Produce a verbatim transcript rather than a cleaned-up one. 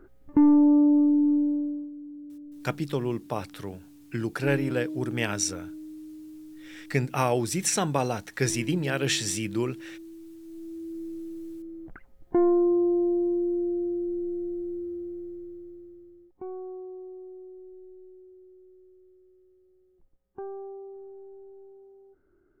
Capitolul patru. Lucrările urmează. Când a auzit Sanbalat că zidim iarăși zidul,